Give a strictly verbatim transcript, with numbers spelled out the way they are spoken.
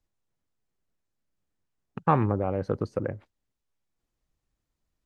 محمد عليه الصلاة والسلام.